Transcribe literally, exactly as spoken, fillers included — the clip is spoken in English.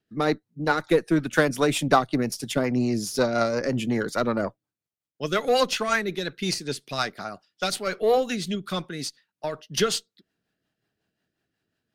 might not get through the translation documents to Chinese uh, engineers. I don't know. Well, they're all trying to get a piece of this pie, Kyle. That's why all these new companies are just